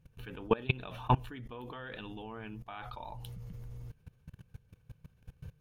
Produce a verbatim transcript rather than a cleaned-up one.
for the wedding of Humphrey Bogart and Lauren Bacall.